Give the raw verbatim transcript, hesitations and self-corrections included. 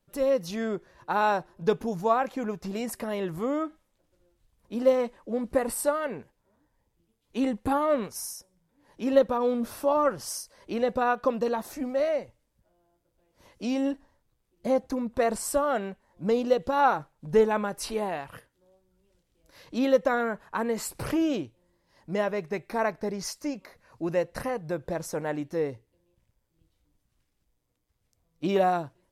Dieu a de pouvoir qu'il utilise quand il veut. Il est une personne. Il pense. Il n'est pas une force. Il n'est pas comme de la fumée. Il est une personne, mais il n'est pas de la matière. Il est un, un esprit, mais avec des caractéristiques ou des traits de personnalité. Il a